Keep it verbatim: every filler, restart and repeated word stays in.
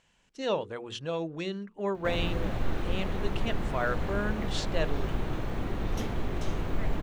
Still, there was no wind or rain, and the campfire burned steadily.